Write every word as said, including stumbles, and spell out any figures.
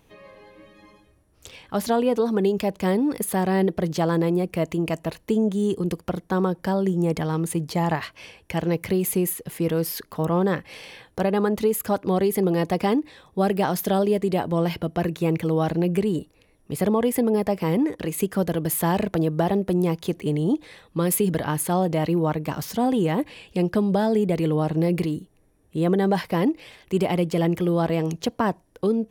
Australia telah meningkatkan saran perjalanannya ke tingkat tertinggi untuk pertama kalinya dalam sejarah karena krisis virus corona. Perdana Menteri Scott Morrison mengatakan warga Australia tidak boleh bepergian ke luar negeri. mister Morrison mengatakan risiko terbesar penyebaran penyakit ini masih berasal dari warga Australia yang kembali dari luar negeri. Ia menambahkan tidak ada jalan keluar yang cepat untuk